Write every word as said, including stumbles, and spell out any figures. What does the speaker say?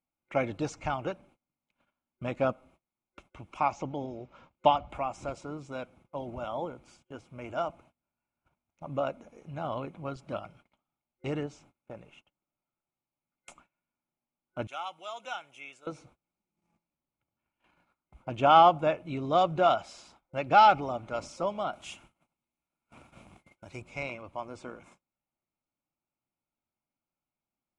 try to discount it, make up p- possible thought processes that, oh, well, it's just made up. But no, it was done. It is finished. A job well done, Jesus. A job that you loved us, that God loved us so much that he came upon this earth